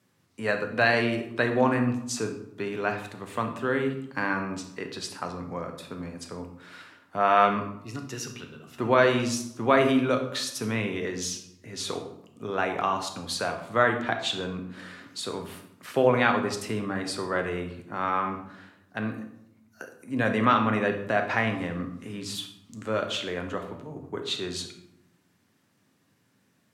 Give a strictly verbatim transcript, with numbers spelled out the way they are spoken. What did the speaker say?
yeah, that they they want him to be left of a front three, and it just hasn't worked for me at all. Um, he's not disciplined enough. The way he's, the way he looks to me is his sort of late Arsenal self, very petulant, sort of falling out with his teammates already, um, and you know the amount of money they they're paying him, he's virtually undroppable, which is